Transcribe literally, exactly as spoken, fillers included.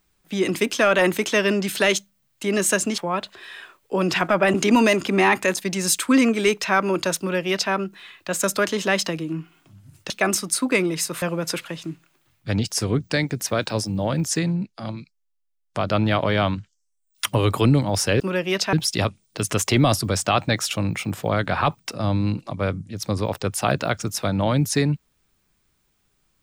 wie Entwickler oder Entwicklerinnen, die vielleicht, denen ist das nicht Wort. Und habe aber in dem Moment gemerkt, als wir dieses Tool hingelegt haben und das moderiert haben, dass das deutlich leichter ging. Nicht ganz so zugänglich, so darüber zu sprechen. Wenn ich zurückdenke, zwanzig neunzehn ähm, war dann ja euer, eure Gründung auch selbst moderiert habt. Ihr habt das, das Thema hast du bei Startnext schon, schon vorher gehabt, ähm, aber jetzt mal so auf der Zeitachse zwanzig neunzehn.